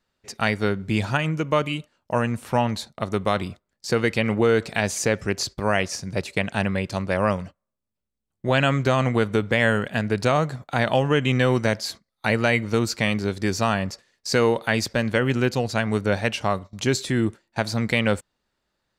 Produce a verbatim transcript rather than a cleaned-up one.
either behind the body or in front of the body, so they can work as separate sprites that you can animate on their own. When I'm done with the bear and the dog, I already know that I like those kinds of designs, so I spend very little time with the hedgehog just to have some kind of